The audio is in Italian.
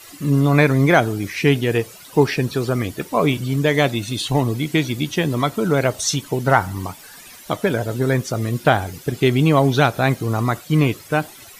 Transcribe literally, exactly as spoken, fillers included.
non ero in grado di scegliere coscienziosamente. Poi gli indagati si sono difesi dicendo ma quello era psicodramma, ma quella era violenza mentale, perché veniva usata anche una macchinetta